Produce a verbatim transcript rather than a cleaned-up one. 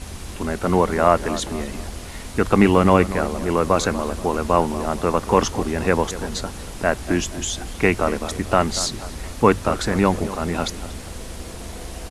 Tuneita nuoria aatelismiehiä, jotka milloin oikealla, milloin vasemmalla puolen vaunuja antoivat korskuvien hevostensa, päät pystyssä, keikailevasti tanssia, voittaakseen jonkunkaan ihastaa.